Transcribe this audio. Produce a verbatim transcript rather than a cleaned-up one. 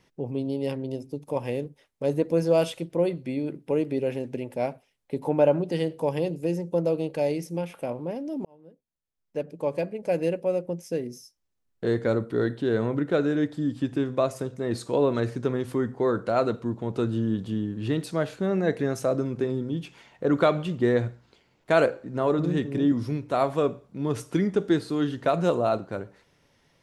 os meninos e as meninas tudo correndo, mas depois eu acho que proibiu, proibiram a gente brincar, porque como era muita gente correndo, de vez em quando alguém caía e se machucava, mas é normal, né? Dep- Qualquer brincadeira pode acontecer isso. É, cara, o pior que é. Uma brincadeira que, que teve bastante na escola, mas que também foi cortada por conta de, de gente se machucando, né? A criançada não tem limite, era o cabo de guerra. Cara, na hora do Uhum. recreio, juntava umas trinta pessoas de cada lado, cara.